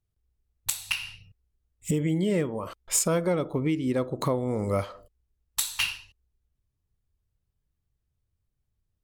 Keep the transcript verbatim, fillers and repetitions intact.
Ebinyeebwa saagala kubiriira ku kawunga.